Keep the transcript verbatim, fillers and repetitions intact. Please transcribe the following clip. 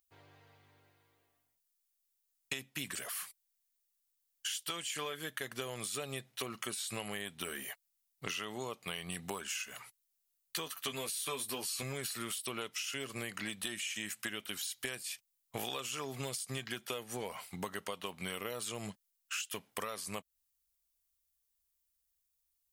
Эпиграф. Что человек, когда он занят только сном и едой? Животное, не больше. Тот, кто нас создал с мыслью столь обширной, глядящей вперед и вспять, вложил в нас не для того богоподобный разум, чтоб праздно